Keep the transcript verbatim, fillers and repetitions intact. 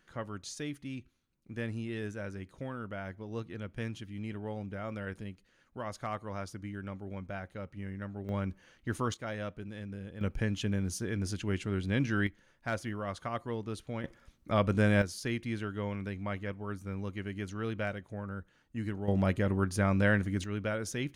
coverage safety than he is as a cornerback. But look, in a pinch, if you need to roll him down there, I think Ross Cockrell has to be your number one backup. You know, your number one, your first guy up in the, in the in a pinch and in a, in the situation where there's an injury has to be Ross Cockrell at this point. Uh, but then as safeties are going, I think Mike Edwards. Then look, if it gets really bad at corner, you could roll Mike Edwards down there, and if it gets really bad at safety,